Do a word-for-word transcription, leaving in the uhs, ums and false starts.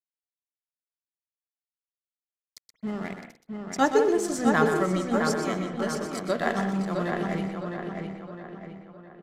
All right. All right. So I think this is enough for me personally. This looks good. I don't think I'm gonna edit.